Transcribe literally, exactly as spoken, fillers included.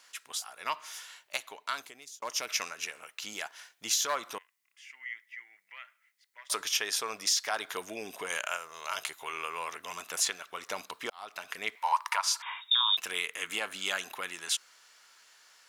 ci può stare, no? Ecco, anche nei social c'è una gerarchia. Di solito su YouTube, posto che ci sono discariche ovunque, eh, anche con la loro regolamentazione a qualità un po' più alta, anche nei podcast, mentre eh, via via in quelli del